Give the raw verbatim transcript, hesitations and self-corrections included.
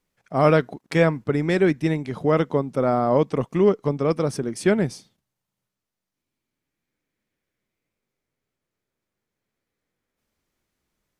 Ahora cu- quedan primero y tienen que jugar contra otros clubes, contra otras selecciones.